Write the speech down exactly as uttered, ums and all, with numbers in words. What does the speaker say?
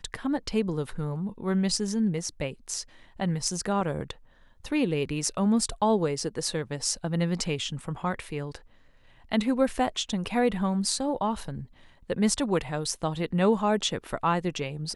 come at table of whom were Missus and Miss Bates, and Missus Goddard, three ladies almost always at the service of an invitation from Hartfield, and who were fetched and carried home so often that Mister Woodhouse thought it no hardship for either James